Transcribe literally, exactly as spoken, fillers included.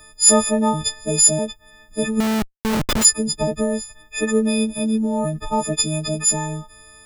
So for months, they said, the Tuscans' beggars should remain any more in poverty and exile.